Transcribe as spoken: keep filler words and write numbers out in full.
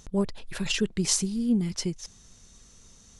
What if I should be seen at it?